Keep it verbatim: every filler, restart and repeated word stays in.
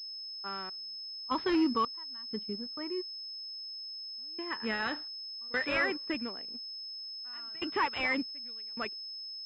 Um, also, you both have Massachusetts, ladies? Oh, yeah. Yes. We're also, Aaron signaling. Uh, Big time Aaron signaling. I'm like,